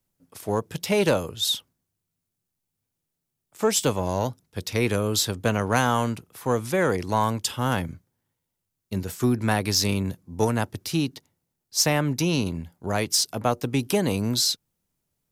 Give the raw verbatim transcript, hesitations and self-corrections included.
for potatoes. First of all, potatoes have been around for a very long time. In the food magazine Bon Appetit, Sam Dean writes about the beginnings